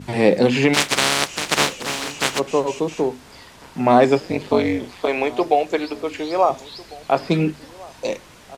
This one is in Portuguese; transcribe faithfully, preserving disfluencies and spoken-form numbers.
É, antes de mim, eu tô. Mas, assim, foi, foi muito bom o período que eu tive lá. Assim, é,